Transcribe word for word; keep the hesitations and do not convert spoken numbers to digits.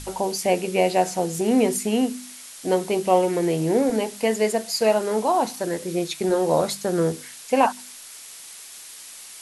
consegue viajar sozinha, assim, não tem problema nenhum, né? Porque às vezes a pessoa ela não gosta, né? Tem gente que não gosta, não, sei lá.